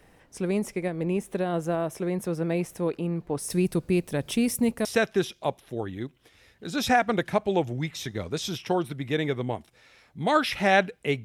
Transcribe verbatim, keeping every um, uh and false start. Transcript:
slovenskega ministra za Slovence v zamejstvu in po svetu Petra Česnika. Set this up for you. As this happened a couple of weeks ago. This is towards the beginning of the month. Marsh had a